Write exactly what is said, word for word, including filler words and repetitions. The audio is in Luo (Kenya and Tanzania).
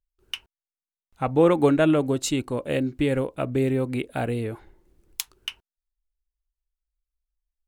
Aboro go ndalo gochiko en piero abiriyo gi ariyo.